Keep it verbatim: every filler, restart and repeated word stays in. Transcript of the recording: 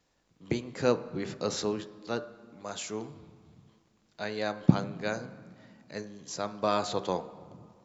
Beancurd with Assorted Mushrooms Ayam Panggang and Sambal Sotong